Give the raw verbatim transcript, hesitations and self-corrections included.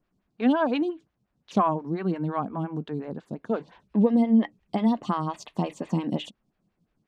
You know, any child really in their right mind would do that if they could. Women in our past face the same issue.